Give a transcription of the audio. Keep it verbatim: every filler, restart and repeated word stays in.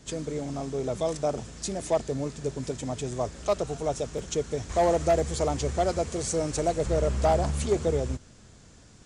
Decembrie e un al doilea val, dar ține foarte mult de cum trecem acest val. Toată populația percepe ca o răbdare pusă la încercare, dar trebuie să înțeleagă că răbdarea fiecăruia din